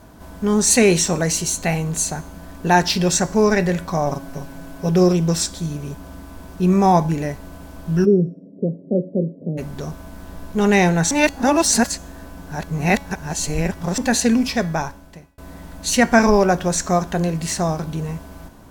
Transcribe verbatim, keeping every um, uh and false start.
Non sei sola esistenza, l'acido sapore del corpo, odori boschivi, immobile, blu che aspetta il freddo. Non è una non lo sa, a ser, se luce abbatte. Sia parola tua scorta nel disordine.